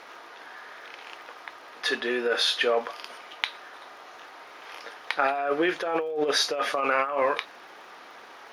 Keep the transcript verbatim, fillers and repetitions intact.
to do this job. Uh, we've done all the stuff on our